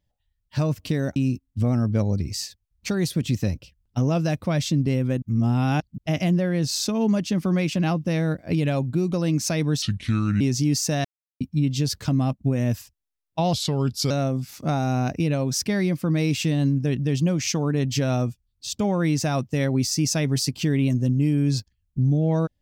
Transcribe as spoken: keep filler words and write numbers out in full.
healthcare vulnerabilities? Curious what you think. I love that question, David. My, and there is so much information out there. You know, Googling cybersecurity, as you said, you just come up with all sorts of, uh, you know, scary information. There, there's no shortage of stories out there. We see cybersecurity in the news more